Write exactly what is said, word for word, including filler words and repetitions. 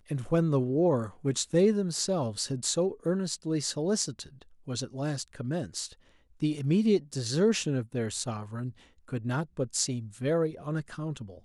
And when the war, which they themselves had so earnestly solicited, was at last commenced, the immediate desertion of their sovereign could not but seem very unaccountable.